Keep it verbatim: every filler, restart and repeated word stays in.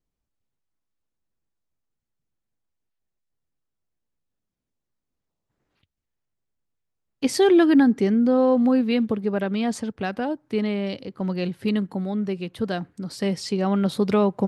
Eso es lo que no entiendo muy bien, porque para mí hacer plata tiene eh, como que el fin en común de que, chuta, no sé, sigamos nosotros